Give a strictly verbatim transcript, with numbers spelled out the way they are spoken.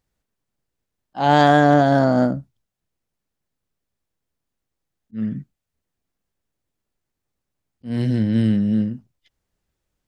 ああ、うん。うんうんうん。